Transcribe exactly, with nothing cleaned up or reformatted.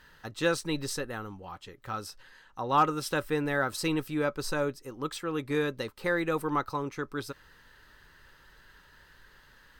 I just need to sit down and watch it, because a lot of the stuff in there, I've seen a few episodes. It looks really good. They've carried over my Clone Troopers.